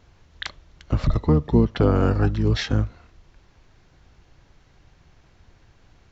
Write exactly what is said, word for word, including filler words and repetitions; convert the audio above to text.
в какой год родился